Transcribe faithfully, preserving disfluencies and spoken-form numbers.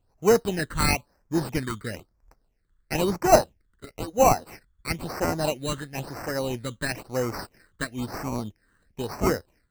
working the cop, this is going to be great. And it was good. It, it was. I'm just saying that it wasn't necessarily the best race that we've seen this year.